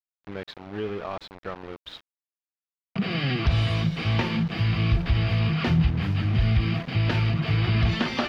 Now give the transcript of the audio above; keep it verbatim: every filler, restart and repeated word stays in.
make some really awesome drum loops.